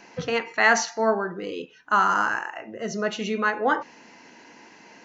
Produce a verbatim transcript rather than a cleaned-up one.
can't fast forward me uh, as much as you might want.